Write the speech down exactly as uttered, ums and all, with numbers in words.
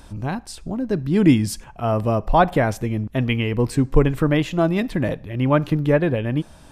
That's one of the beauties of uh, podcasting and, and being able to put information on the internet. Anyone can get it at any